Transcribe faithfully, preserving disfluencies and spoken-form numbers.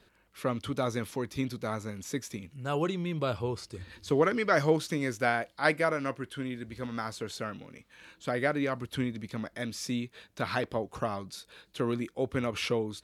from two thousand fourteen, two thousand sixteen. Now, what do you mean by hosting? So what I mean by hosting is that I got an opportunity to become a master of ceremony. So I got the opportunity to become an M C, to hype out crowds, to really open up shows,